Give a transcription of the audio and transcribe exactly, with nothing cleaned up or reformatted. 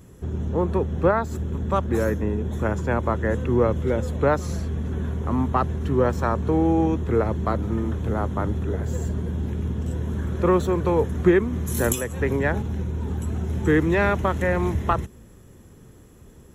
Untuk bas tetap ya, ini basnya pakai dua belas bas empat dua satu delapan delapan belas. Terus untuk beam dan lightingnya, beamnya pakai empat